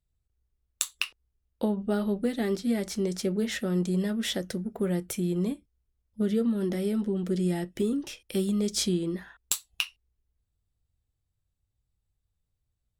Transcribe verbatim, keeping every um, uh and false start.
Obubaho bw'erangi ya kinekye bweshondiine bushatu bukuratiine buri omunda y'embumburi ya pink eine ekiina.